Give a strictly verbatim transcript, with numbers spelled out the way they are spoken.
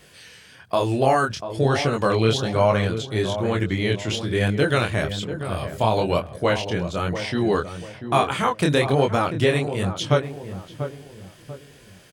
a large portion of our listening audience is going to be interested in. They're going to have some uh, follow-up questions, I'm sure. Uh, how can they go about getting in touch?